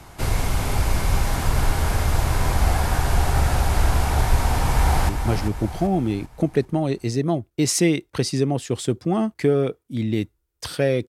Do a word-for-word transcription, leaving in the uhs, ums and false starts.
Moi, je le comprends, mais complètement aisément. Et c'est précisément sur ce point qu'il est très